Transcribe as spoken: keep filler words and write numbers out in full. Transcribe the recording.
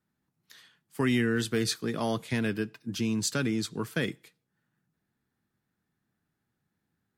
For years, basically all candidate gene studies were fake.